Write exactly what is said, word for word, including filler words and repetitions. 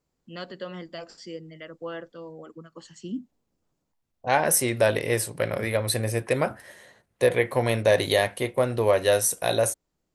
No te tomes el taxi en el aeropuerto o alguna cosa así. Ah, sí, dale, eso. Bueno, digamos en ese tema, te recomendaría que cuando vayas a las